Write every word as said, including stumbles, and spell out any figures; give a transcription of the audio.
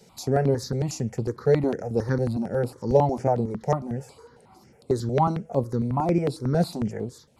surrender and submission to the Creator of the heavens and the earth, alone without any partners, is one of the mightiest messengers